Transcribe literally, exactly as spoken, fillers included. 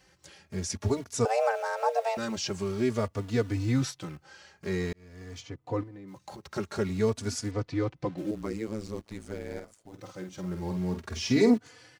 סיפורים קצרים על מעמד הביניים השברירי והפגיע בהיוסטון, שכל מיני מכות כלכליות וסביבתיות פגעו בעיר הזאת והפכו את החיים שם למאוד מאוד קשים.